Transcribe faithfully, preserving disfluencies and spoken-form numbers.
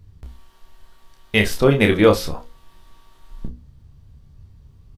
Estoy nervioso.